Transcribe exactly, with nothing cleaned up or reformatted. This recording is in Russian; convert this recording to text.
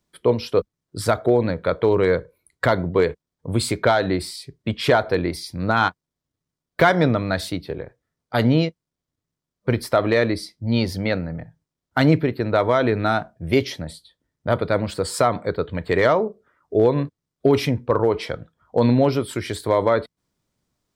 в том, что законы, которые как бы высекались, печатались на каменном носителе, они представлялись неизменными. Они претендовали на вечность, да, потому что сам этот материал, он очень прочен, он может существовать